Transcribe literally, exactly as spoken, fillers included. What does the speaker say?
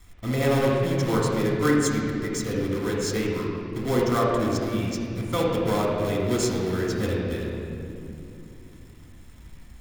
A man on the huge horse made a great sweep at Dick's head with a red saber. The boy dropped to his knees and felt the broad blade whistle where his head had been.